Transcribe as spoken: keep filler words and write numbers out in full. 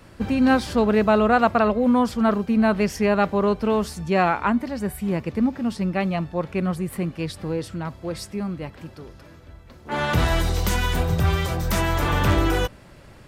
Rutina sobrevalorada para algunos, una rutina deseada por otros. Ya antes les decía que temo que nos engañan porque nos dicen que esto es una cuestión de actitud.